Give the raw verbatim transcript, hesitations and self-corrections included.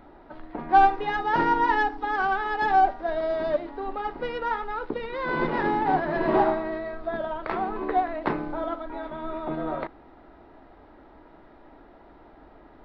Cambiada de parecer y tu mentira no tiene de la noche a la mañana.